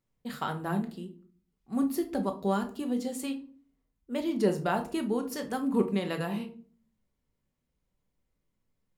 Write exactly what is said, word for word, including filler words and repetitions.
کہ خاندان کی مجھ سے توقعات کی وجہ سے میرے جذبات کے بوجھ سے دم گھٹنے لگا ہے۔